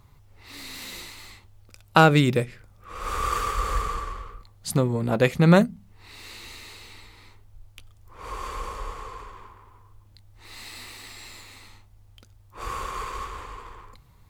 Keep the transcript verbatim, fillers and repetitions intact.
A výdech. Znovu nadechneme.